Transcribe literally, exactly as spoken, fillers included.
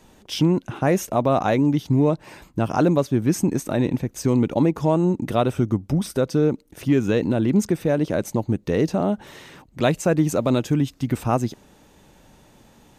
Heißt aber eigentlich nur, nach allem, was wir wissen, ist eine Infektion mit Omikron gerade für Geboosterte viel seltener lebensgefährlich als noch mit Delta. Gleichzeitig ist aber natürlich die Gefahr, sich